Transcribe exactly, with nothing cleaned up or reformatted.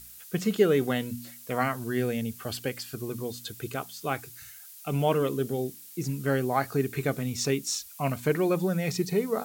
particularly when there aren't really any prospects for the Liberals to pick up. Like a moderate Liberal isn't very likely to pick up any seats on a federal level in the A C T, right?